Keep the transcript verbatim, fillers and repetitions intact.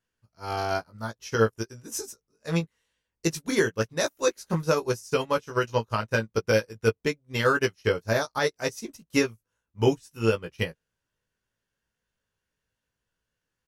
Uh, I'm not sure if the, this is, I mean, it's weird. Like, Netflix comes out with so much original content, but the the big narrative shows, I I, I seem to give most of them a chance.